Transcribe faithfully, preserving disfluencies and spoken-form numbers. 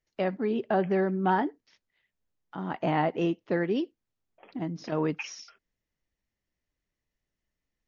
every other month uh, at eight thirty. And so it's